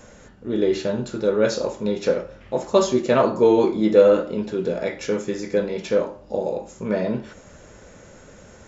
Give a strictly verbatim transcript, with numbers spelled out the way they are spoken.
relation to the rest of nature. Of course, we cannot go either into the actual physical nature of man